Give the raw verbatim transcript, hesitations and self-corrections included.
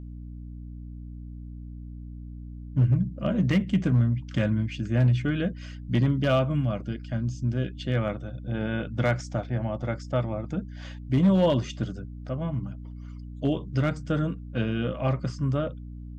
Hı hı. Hani denk getirmemiş, gelmemişiz. Yani şöyle, benim bir abim vardı. Kendisinde şey vardı. E, Dragstar, Yamaha Dragstar vardı. Beni o alıştırdı. Tamam mı? O Dragstar'ın e, arkasında